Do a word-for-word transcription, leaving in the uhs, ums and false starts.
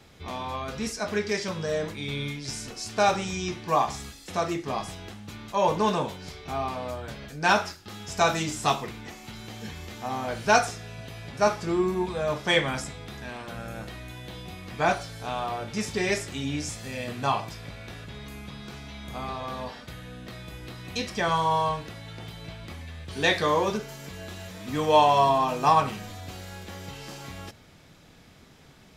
Uh, this application name is Study Plus. Study Plus. Oh no no, uh, not Study Supply. uh, that's that's true uh, famous, uh, but uh, this case is uh, not. Uh, it can record your learning.